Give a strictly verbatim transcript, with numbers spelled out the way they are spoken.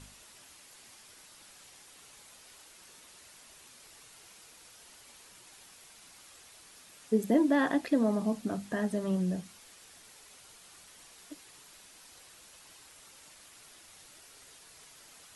بالذات بقى أكل مامهاتنا بتاع زمان ده.